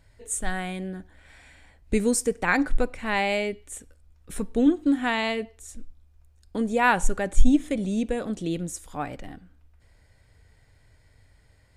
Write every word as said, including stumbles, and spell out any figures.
sein, bewusste Dankbarkeit, Verbundenheit und ja, sogar tiefe Liebe und Lebensfreude.